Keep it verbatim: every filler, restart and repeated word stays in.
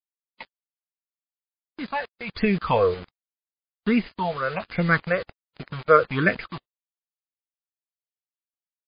two coils. These form an electromagnet to convert the electrical